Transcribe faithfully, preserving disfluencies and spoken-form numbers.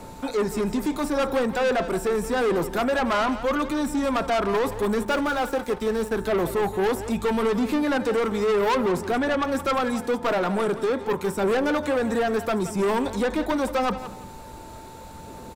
El científico se da cuenta de la presencia de los cameraman, por lo que decide matarlos con esta arma láser que tiene cerca a los ojos. Y como lo dije en el anterior video, los cameraman estaban listos para la muerte porque sabían a lo que vendrían esta misión, ya que cuando están a